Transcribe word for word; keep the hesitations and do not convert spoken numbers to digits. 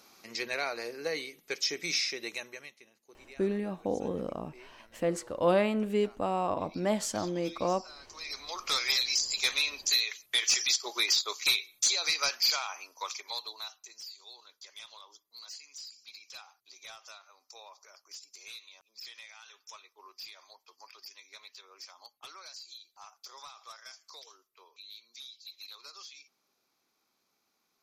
In generale, lei percepisce dei cambiamenti nel quotidiano. Bølger håret og falske øjenvipper og masser af make-up. Molto realisticamente percepisco questo, che chi aveva già in qualche modo un'attenzione, chiamiamola una sensibilità legata un po' a questi temi, in generale un po' all'ecologia, molto, molto genericamente ve lo diciamo, allora sì, ha trovato, ha raccolto gli inviti di Laudato Si.